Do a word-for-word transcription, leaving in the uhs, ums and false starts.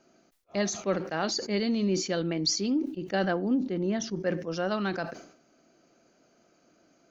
Els portals eren inicialment cinc i cada un tenia superposada una capella.